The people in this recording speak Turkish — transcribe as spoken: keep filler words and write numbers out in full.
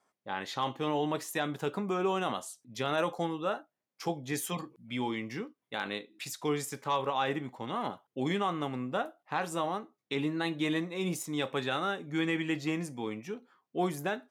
Yani şampiyon olmak isteyen bir takım böyle oynamaz. Caner o konuda çok cesur bir oyuncu. Yani psikolojisi, tavrı ayrı bir konu ama oyun anlamında her zaman elinden gelenin en iyisini yapacağına güvenebileceğiniz bir oyuncu. O yüzden